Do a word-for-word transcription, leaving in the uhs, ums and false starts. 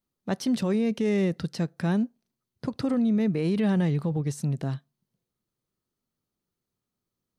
마침 저희에게 도착한 톡토로님의 메일을 하나 읽어보겠습니다.